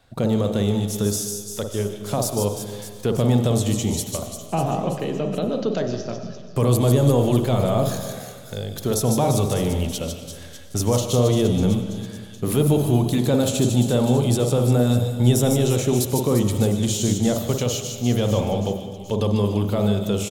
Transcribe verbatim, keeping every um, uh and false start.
Nauka nie ma tajemnic, to jest takie hasło, które pamiętam z dzieciństwa. Aha, okej, okay, dobra, no to tak zostawmy. Porozmawiamy o wulkanach, które są bardzo tajemnicze. Zwłaszcza o jednym. Wybuchł kilkanaście dni temu i zapewne nie zamierza się uspokoić w najbliższych dniach, chociaż nie wiadomo, bo podobno wulkany też